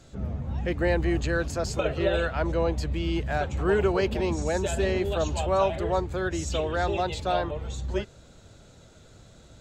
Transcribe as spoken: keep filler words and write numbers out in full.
Hey Grandview, Jared Sessler here. I'm going to be at Brewed Awakening Wednesday from twelve to one thirty, so around lunchtime. Please